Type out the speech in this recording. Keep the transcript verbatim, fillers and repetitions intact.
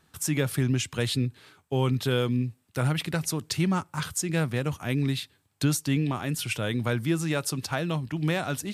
achtziger-Filme sprechen. Und ähm, dann habe ich gedacht, so Thema achtziger wäre doch eigentlich das Ding, mal einzusteigen, weil wir sie ja zum Teil noch, du mehr als ich,